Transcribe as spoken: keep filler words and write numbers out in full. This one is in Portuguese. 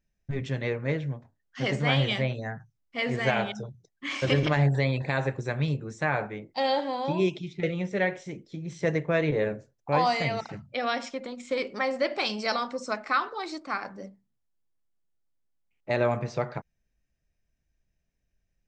Rio de Janeiro mesmo? Fazendo uma Resenha? resenha. Resenha. Exato. Fazendo uma resenha em casa com os amigos, sabe? Aham. Que, que cheirinho será que se, que se adequaria? Qual a Olha, eu, essência? eu acho que tem que ser. Mas depende, ela é uma pessoa calma ou agitada? Ela é uma pessoa calma.